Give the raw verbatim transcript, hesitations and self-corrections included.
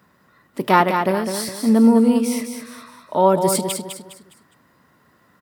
The characters in the movies or the situation?